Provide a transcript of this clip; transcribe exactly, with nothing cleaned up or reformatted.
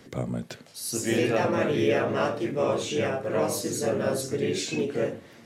Pamet. Sveta Marija, Mati Božja, prosi za nas grešnike,